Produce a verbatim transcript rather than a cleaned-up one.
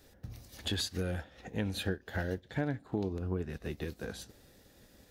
just the insert card. Kind of cool the way that they did this.